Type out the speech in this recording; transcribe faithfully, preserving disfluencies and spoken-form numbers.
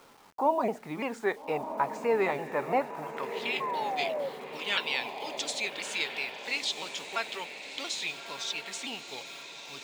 ¿Cómo inscribirse en accede a internet punto gov o llame al ocho siete siete, tres ocho cuatro, dos cinco siete cinco.